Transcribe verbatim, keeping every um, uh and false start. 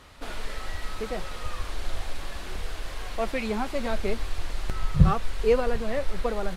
ठीक है। और फिर यहाँ से जाके आप ए वाला जो है ऊपर वाला